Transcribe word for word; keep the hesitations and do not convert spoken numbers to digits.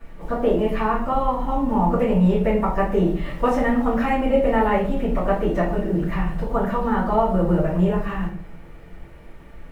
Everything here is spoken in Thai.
ปกติไงคะก็ห้องหมอก็เป็นอย่างนี้เป็นปกติเพราะฉะนั้นคนไข้ไม่ได้เป็นอะไรที่ผิดปกติจากคนอื่นค่ะทุกคนเข้ามาก็เบื่อเบื่อแบบนี้ละค่ะ